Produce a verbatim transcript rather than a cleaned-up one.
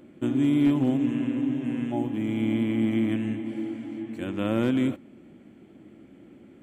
نذير مبين كذلك